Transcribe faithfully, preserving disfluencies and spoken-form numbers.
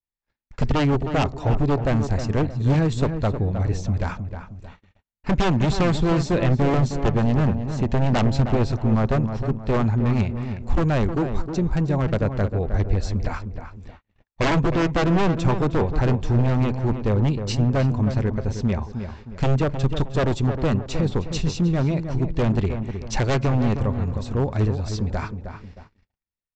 그들의 요구가 거부됐다는 사실을 이해할 수 없다고 말했습니다. 한편 뉴사우스웨일스 앰뷸런스 대변인은 시드니 남서부에서 근무하던 구급대원 한 명이 코로나십구 확진 판정을 받았다고 발표했습니다. 언론 보도에 따르면 적어도 다른 두 명의 구급대원이 진단검사를 받았으며 근접 접촉자로 지목된 최소 칠십 명의 구급대원들이 자가격리에 들어간 것으로 알려졌습니다.